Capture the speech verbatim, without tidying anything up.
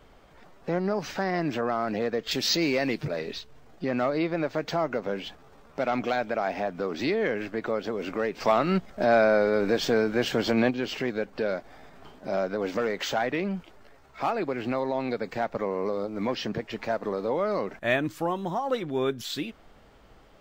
There are no fans around here that you see any place. You know, even the photographers. But I'm glad that I had those years because it was great fun. Uh, this uh, this was an industry that uh, uh, that was very exciting. Hollywood is no longer the capital, uh, the motion picture capital of the world. And from Hollywood, see.